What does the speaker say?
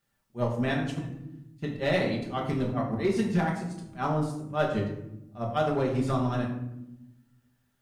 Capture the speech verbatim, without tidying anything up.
Wealth management. Today, talking about raising taxes to balance the budget. Uh, by the way, he's online.